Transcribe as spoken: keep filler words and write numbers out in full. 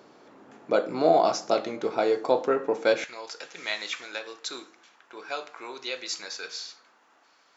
But more are starting to hire corporate professionals at the management level too, to help grow their businesses.